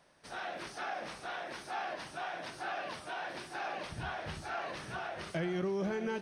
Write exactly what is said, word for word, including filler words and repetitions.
ay ruuxana